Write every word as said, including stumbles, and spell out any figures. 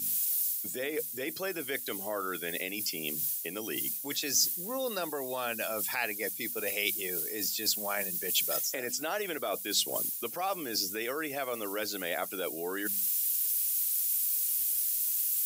They they play the victim harder than any team in the league. Which is rule number one of how to get people to hate you is just whine and bitch about stuff. And it's not even about this one. The problem is, is they already have on the resume after that Warrior